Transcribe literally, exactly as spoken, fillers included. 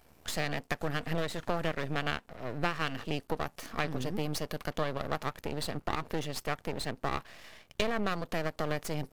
että kun hän, hän oli siis kohderyhmänä vähän liikkuvat aikuiset mm-hmm. ihmiset, jotka toivoivat aktiivisempaa, fyysisesti aktiivisempaa elämää, mutta eivät olleet siihen